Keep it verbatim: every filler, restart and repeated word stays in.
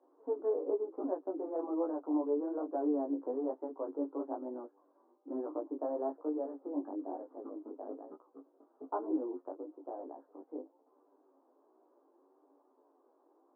Siempre he dicho unas tonterías muy gordas, como que yo en la otra vida quería hacer cualquier cosa menos, menos Conchita Velasco, y ahora estoy encantada de ser Conchita Velasco. A mí me gusta Conchita Velasco, sí.